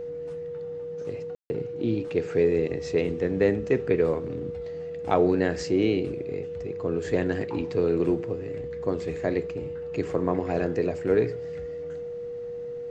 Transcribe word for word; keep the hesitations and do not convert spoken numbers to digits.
este, y que Fede sea intendente, pero aún así este, con Luciana y todo el grupo de concejales que, que formamos Adelante Las Flores,